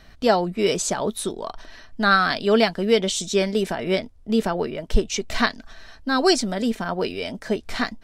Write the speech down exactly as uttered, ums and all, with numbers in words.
调阅小组哦，那有两个月的时间，立法院立法委员可以去看。那为什么立法委员可以看？